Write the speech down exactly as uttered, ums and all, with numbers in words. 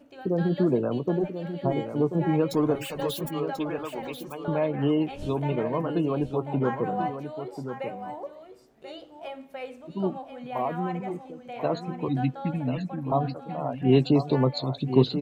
Tension क्यों ले रहा है? वो तो देख टेंशन खा लेगा, वो उसने सीनियर छोड़ कर वो उसने सीनियर छोड़ कर वो कि भाई मैं ये जॉब नहीं करूंगा, मैं तो ये वाली पोस्ट की जॉब करूंगा, ये वाली पोस्ट की जॉब करूंगा। En Facebook como Juliana Vargas Quintero. ये चीज तो मत सोच की कोशिश